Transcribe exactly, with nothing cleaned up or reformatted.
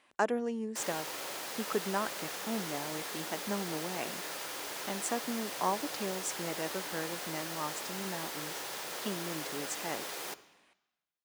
Utterly used up, he could not get home now if he had known the way, and suddenly all the tales he had ever heard of men lost in the mountains came into his head.